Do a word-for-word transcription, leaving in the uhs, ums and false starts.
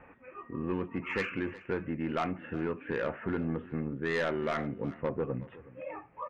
So ist die Checkliste, die die Landwirte erfüllen müssen, sehr lang und verwirrend.